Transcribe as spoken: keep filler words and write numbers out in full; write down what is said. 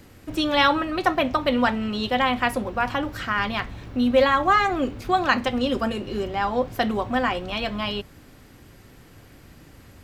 จริงๆแล้วมันไม่จำเป็นต้องเป็นวันนี้ก็ได้นะคะสมมติว่าถ้าลูกค้าเนี่ยมีเวลาว่างช่วงหลังจากนี้หรือวันอื่นๆแล้วสะดวกเมื่อไหร่เงี้ยยังไง